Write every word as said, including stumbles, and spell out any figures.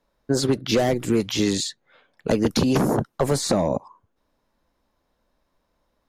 Mountains with jagged ridges like the teeth of a saw.